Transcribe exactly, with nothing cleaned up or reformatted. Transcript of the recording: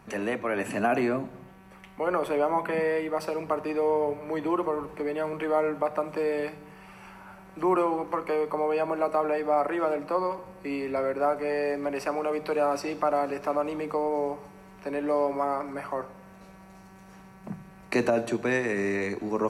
El D por el escenario. Bueno, sabíamos que iba a ser un partido muy duro porque venía un rival bastante duro porque como veíamos en la tabla iba arriba del todo y la verdad que merecíamos una victoria así para el estado anímico tenerlo más mejor. ¿Qué tal, Chupe? Eh, Hugo Rojas.